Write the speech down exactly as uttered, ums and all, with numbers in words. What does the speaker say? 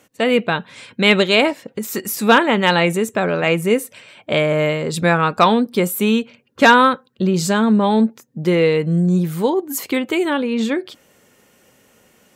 Ça dépend. Mais bref, souvent, l'analysis paralysis, euh, je me rends compte que c'est quand les gens montent de niveau de difficulté dans les jeux